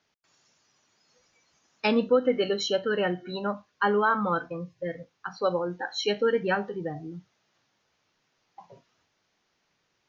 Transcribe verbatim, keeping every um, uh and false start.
È nipote dello sciatore alpino Alois Morgenstern, a sua volta sciatore di alto livello.